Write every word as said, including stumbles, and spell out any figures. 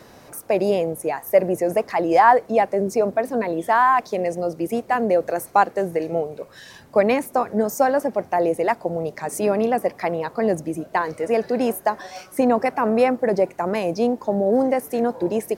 Experiencia, servicios de calidad y atención personalizada a quienes nos visitan de otras partes del mundo. Con esto no solo se fortalece la comunicación y la cercanía con los visitantes y el turista, sino que también proyecta a Medellín como un destino turístico